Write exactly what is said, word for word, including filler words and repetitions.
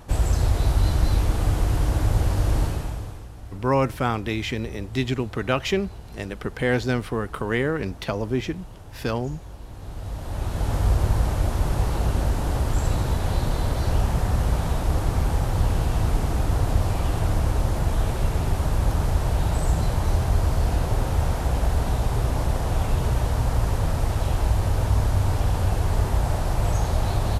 A broad foundation in digital production, and it prepares them for a career in television, film.